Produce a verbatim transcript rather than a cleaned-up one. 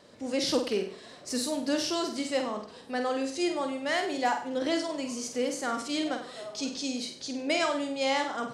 pouvait choquer. Ce sont deux choses différentes. Maintenant, le film en lui-même, il a une raison d'exister. C'est un film qui, qui, qui met en lumière un